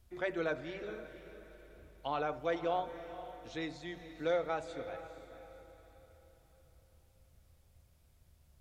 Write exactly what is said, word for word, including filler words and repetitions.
Près de la ville, en la voyant, Jésus pleura sur elle.